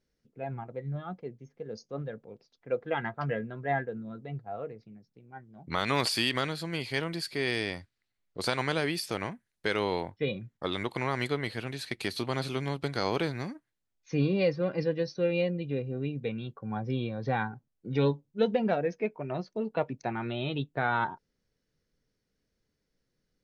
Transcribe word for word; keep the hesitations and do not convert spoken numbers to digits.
La de Marvel nueva que es dizque los Thunderbolts. Creo que le van a cambiar el nombre a los nuevos Vengadores, si no estoy mal, ¿no? Mano, sí, mano, eso me dijeron, que, o sea, no me la he visto, ¿no? Pero Sí, hablando con unos amigos me dijeron, que, que estos van a ser los nuevos Vengadores, ¿no? sí, eso, eso yo estuve viendo y yo dije, uy, vení, ¿cómo así? O sea, yo los Vengadores que conozco, Capitán América,